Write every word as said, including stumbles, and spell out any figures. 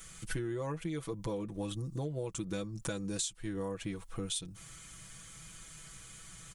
Superiority of abode was no more to them than their superiority of person.